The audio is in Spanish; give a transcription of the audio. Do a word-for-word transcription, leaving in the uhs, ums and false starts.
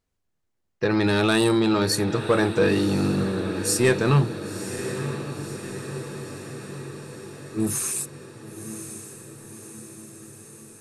Terminó en el año mil novecientos cuarenta y siete, ¿no? Uf,